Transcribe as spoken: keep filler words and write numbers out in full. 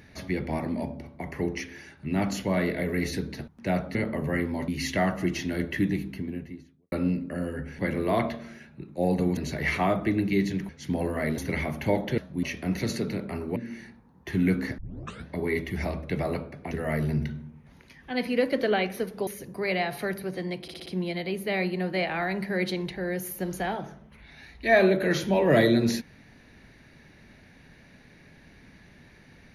to be a bottom-up approach, and that's why I raised it that are very much we start reaching out to the communities and are quite a lot. All those I have been engaged in smaller islands that I have talked to, we are interested and want to look at a way to help develop their island. And if you look at the likes of Gulf's great efforts within the communities there, you know, they are encouraging tourists themselves. Yeah, look, our smaller islands,